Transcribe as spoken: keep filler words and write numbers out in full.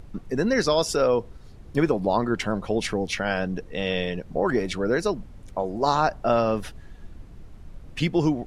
And then there's also maybe the longer term cultural trend in mortgage where there's a, a lot of people who